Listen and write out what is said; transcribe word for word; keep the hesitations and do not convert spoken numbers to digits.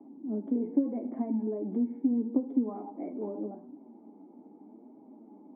Okay, so that kind of like gives you, perk you up at work lah.